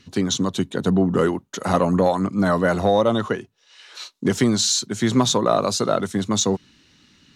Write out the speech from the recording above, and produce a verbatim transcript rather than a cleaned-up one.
Någonting som jag tycker att jag borde ha gjort häromdagen när jag väl har energi. Det finns, det finns massor att lära sig där. Det finns massor